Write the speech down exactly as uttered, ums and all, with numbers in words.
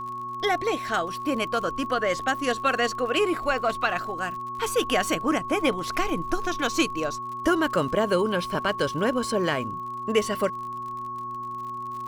La Playhouse tiene todo tipo de espacios por descubrir y juegos para jugar. Así que asegúrate de buscar en todos los sitios. Tom ha comprado unos zapatos nuevos online. Desafortunadamente...